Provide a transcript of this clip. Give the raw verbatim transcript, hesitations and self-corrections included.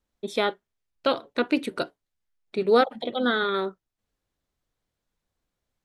Indonesia tok, tapi juga di luar terkenal.